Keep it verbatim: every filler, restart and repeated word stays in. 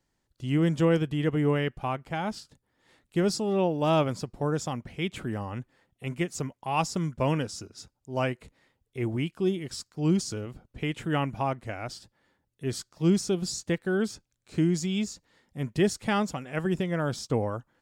Do you enjoy the D W A podcast? Give us a little love and support us on Patreon and get some awesome bonuses like a weekly exclusive Patreon podcast, exclusive stickers, koozies, and discounts on everything in our store,